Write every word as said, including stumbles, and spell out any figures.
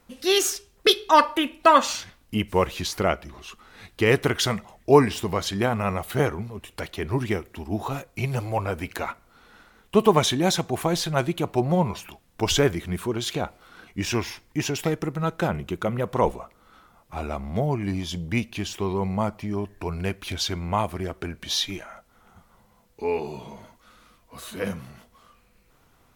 Της ποιότητος, είπε ο αρχιστράτηγος, και έτρεξαν όλοι στο βασιλιά να αναφέρουν ότι τα καινούρια του ρούχα είναι μοναδικά. Τότε ο βασιλιάς αποφάσισε να δει και από μόνος του πως έδειχνε η φορεσιά. Ίσως, ίσως θα έπρεπε να κάνει και καμιά πρόβα. Αλλά μόλις μπήκε στο δωμάτιο τον έπιασε μαύρη απελπισία. «Ω, ο Θεέ μου,